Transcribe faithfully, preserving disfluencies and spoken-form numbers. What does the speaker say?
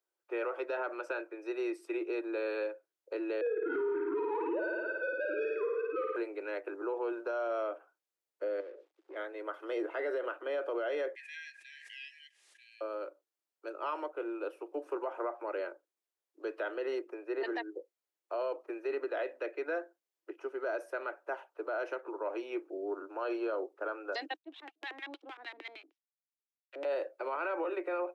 تروحي دهب مثلا تنزلي السري ال ال هناك البلو هول ده آه، يعني محمية، حاجة زي محمية طبيعية كده، آه، من أعمق الثقوب في البحر الأحمر يعني. بتعملي بتنزلي بال اه بتنزلي بالعدة كده، بتشوفي بقى السمك تحت بقى شكله رهيب والمية والكلام ده. انت بتبحث بقى ناوي تروح على هناك؟ آه ما انا بقول لك انا